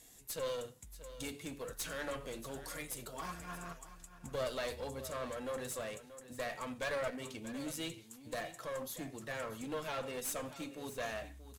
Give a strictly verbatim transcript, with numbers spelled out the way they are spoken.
to get people to turn up and go crazy, go ah. But like over time, I noticed like that I'm better at making music that calms people down. You know how there's some people that